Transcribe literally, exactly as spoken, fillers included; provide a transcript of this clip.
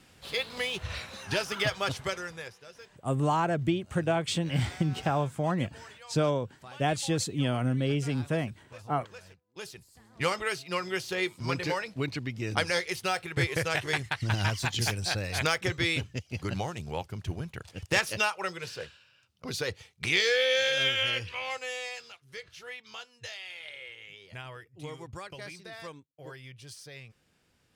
Kidding me? Doesn't get much better than this, does it? A lot of beat production in California. So that's just, you know, an amazing thing. Uh, listen, listen. You know what I'm going to, you know what I'm going to say Monday winter, morning? Winter begins. I'm not, it's not going to be, it's not going to be. No, that's what you're going to say. It's not going to be, good morning, welcome to winter. That's not what I'm going to say. I'm going to say, good morning, Victory Monday. Now, are, do we're, you we're broadcasting that, from, or are you just saying?